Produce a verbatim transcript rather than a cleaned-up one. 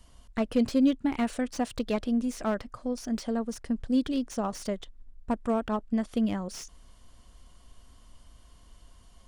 I continued my efforts after getting these articles until I was completely exhausted, but brought up nothing else.